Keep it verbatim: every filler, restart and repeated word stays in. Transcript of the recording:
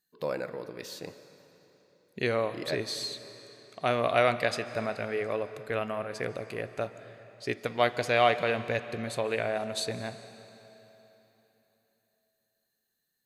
toinen ruutu vissiin. Joo, yeah. siis aivan, aivan käsittämätön viikonloppu kyllä Norrisiltakin, että sitten vaikka se aikajan pettymys oli ajanut sinne